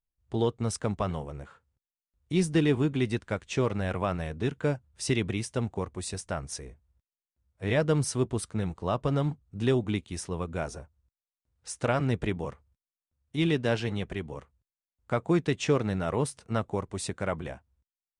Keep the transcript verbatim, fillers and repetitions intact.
плотно скомпонованных. Издали выглядит как черная рваная дырка в серебристом корпусе станции. Рядом с выпускным клапаном для углекислого газа. Странный прибор. Или даже не прибор. Какой-то черный нарост на корпусе корабля.